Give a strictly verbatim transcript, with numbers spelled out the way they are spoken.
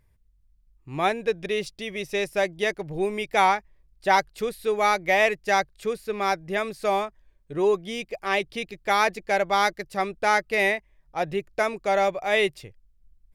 मन्द दृष्टि विशेषज्ञक भूमिका चाक्षुष वा गैर चाक्षुष माध्यमसँ रोगीक आँखिक काज करबाक क्षमताकेँ अधिकतम करब अछि।